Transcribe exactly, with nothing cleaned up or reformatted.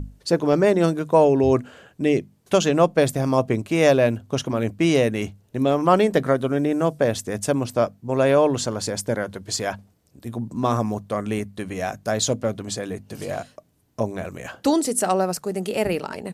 Se kun mä menin johonkin kouluun, niin tosi nopeastihan mä opin kielen, koska mä olin pieni. Niin mä, mä oon integroitunut niin nopeasti, että semmoista, mulla ei ollut sellaisia stereotyyppisiä niin kuin maahanmuuttoon liittyviä tai sopeutumiseen liittyviä ongelmia. Tunsit sä olevasi kuitenkin erilainen?